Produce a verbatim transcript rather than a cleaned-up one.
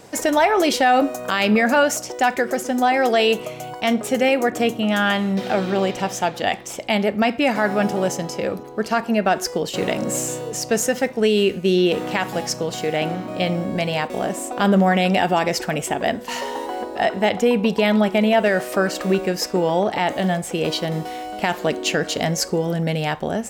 Kristen Lyerly Show. I'm your host, Doctor Kristen Lyerly, and today we're taking on a really tough subject, and it might be a hard one to listen to. We're talking about school shootings, specifically the Catholic school shooting in Minneapolis on the morning of August twenty-seventh. Uh, that day began like any other first week of school at Annunciation Catholic Church and School in Minneapolis.